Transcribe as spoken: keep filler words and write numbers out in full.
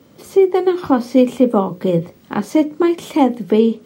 Sydd yn achosi llifogydd a sut mae lleddfu